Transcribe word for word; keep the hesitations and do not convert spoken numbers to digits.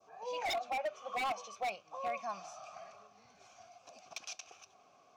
He comes right up to the glass. Just wait. Here he comes.